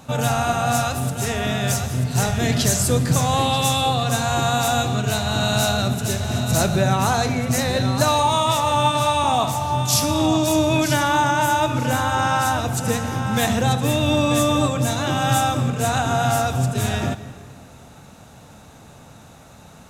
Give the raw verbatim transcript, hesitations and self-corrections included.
رفته همه کس و کارم رفته فبه عین الله چونم رفته مهربونم رفته